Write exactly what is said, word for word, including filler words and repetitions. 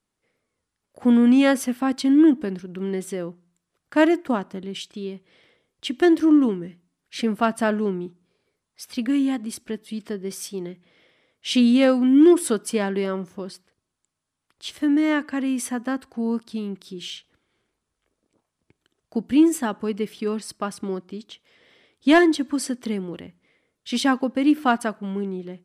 Cununia se face nu pentru Dumnezeu, care toate le știe, ci pentru lume și în fața lumii, strigă ea disprețuită de sine. Și eu nu soția lui am fost, ci femeia care i s-a dat cu ochii închiși. Cuprinsă apoi de fiori spasmodici, ea a început să tremure și și-a acoperit fața cu mâinile.